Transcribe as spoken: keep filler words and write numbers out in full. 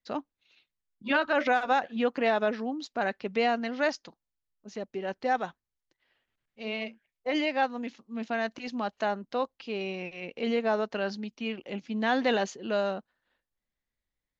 Yo agarraba, yo creaba rooms para que vean el resto, o sea, pirateaba. Eh, he llegado mi, f- mi fanatismo a tanto que he llegado a transmitir el final de las,